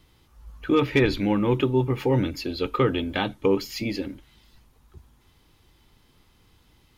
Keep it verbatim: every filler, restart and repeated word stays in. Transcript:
Two of his more notable performances occurred in that post-season.